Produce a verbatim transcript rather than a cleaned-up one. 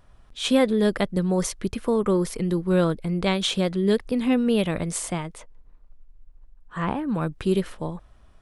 She had looked at the most beautiful rose in the world, and then she had looked in her mirror and said, "I am more beautiful."